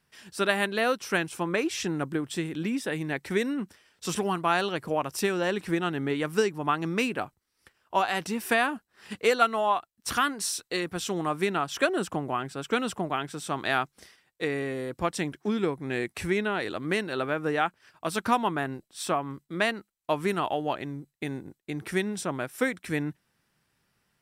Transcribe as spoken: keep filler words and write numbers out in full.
Så da han lavede Transformation og blev til Lisa, hende her kvinden, så slog han bare alle rekorder, tævede alle kvinderne med, jeg ved ikke hvor mange meter. Og er det fair? Eller når transpersoner vinder skønhedskonkurrencer, skønhedskonkurrencer, som er øh, påtænkt udelukkende kvinder eller mænd, eller hvad ved jeg, og så kommer man som mand og vinder over en, en, en kvinde, som er født kvinde,